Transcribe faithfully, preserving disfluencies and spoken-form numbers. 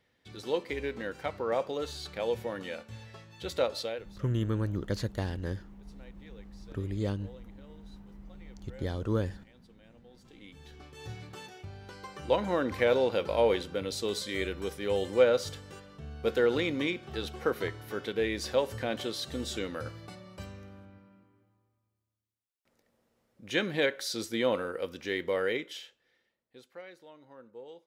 is located near Copperopolis, California, just outside of พรุ่งนี้มันวันหยุดราชการนะรู้หรือยังหยุดยาวด้วย Longhorn cattle have always been associated with the Old West, but their lean meat is perfect for today's health-conscious consumer. Jim Hicks is the owner of the J Bar H. His prize Longhorn bull